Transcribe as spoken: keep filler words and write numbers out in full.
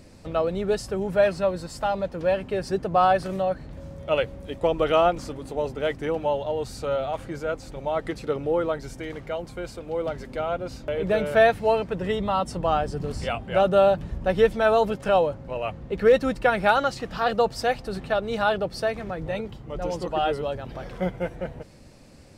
Omdat we niet wisten hoe ver zouden ze staan met de werken, zitten baas er nog? Allee, ik kwam eraan, ze was direct helemaal alles uh, afgezet. Normaal kun je er mooi langs de stenen kant vissen, mooi langs de kades. Ik denk uh, vijf worpen, drie maatse bazen, dus ja, ja. Dat, uh, dat geeft mij wel vertrouwen. Voilà. Ik weet hoe het kan gaan als je het hardop zegt, dus ik ga het niet hardop zeggen, maar ik denk maar dat we onze baas wel gaan pakken.